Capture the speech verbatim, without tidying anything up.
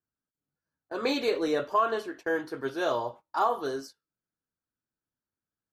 Immediately upon his return to Brazil, Alves